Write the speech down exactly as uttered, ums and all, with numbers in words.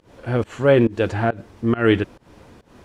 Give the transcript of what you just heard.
her friend that had married